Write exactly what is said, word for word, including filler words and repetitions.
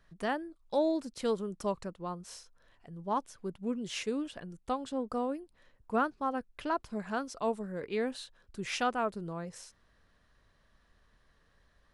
Then all the children talked at once, and what with wooden shoes and the tongues all going, Grandmother clapped her hands over her ears to shut out the noise.